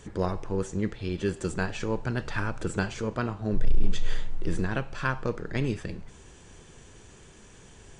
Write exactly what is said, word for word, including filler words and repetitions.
blog posts and your pages, does not show up on the top, does not show up on a home page, is not a pop-up or anything.